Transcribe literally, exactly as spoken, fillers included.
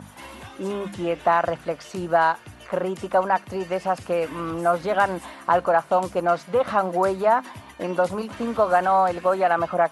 inquieta, reflexiva, crítica, una actriz de esas que nos llegan al corazón, que nos dejan huella. En dos mil cinco ganó el Goya a la mejor actriz